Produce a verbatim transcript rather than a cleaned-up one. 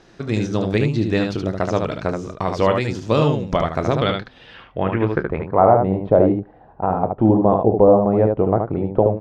ordens não vêm de dentro da Casa Branca, as, as ordens vão para a Casa Branca, onde você tem claramente aí a turma Obama e a turma Clinton